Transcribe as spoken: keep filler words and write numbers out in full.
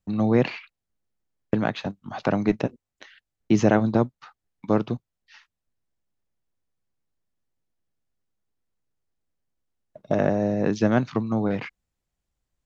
نوير، فيلم أكشن محترم جدا. إذا راوند أب برضو. آه زمان فروم نوير.